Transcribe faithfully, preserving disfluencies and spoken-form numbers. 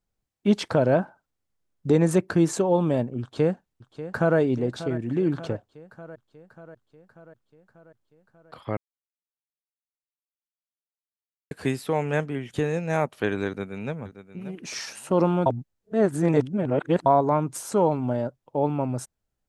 İç kara, denize kıyısı olmayan ülke, kara ile çevrili ülke. Kara kıyısı olmayan bir ülkeye ne ad verilir dedin değil mi? Dedin değil mi? Şu sorumu evet, yine değil mi? Evet, bağlantısı olmaya olmaması.